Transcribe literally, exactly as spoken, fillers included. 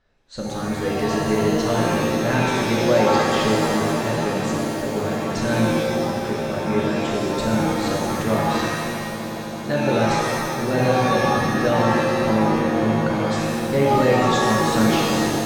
Sometimes they disappeared entirely without giving way to the short-term evidence that will have returned proof by the eventual return of certain drops. Nevertheless, the weather, dark, cold, and overcast, gave way to strong sunshine.